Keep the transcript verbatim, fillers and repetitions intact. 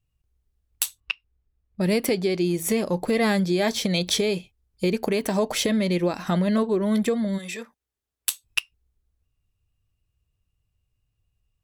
Oreetegeriize oku erangi ya kinekye erikureetaho okushemererwa hamwe n'oburungi omu nju?